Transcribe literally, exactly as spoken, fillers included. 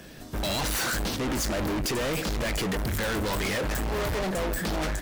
off. Maybe it's my mood today. That could very well be it. We're gonna go for more.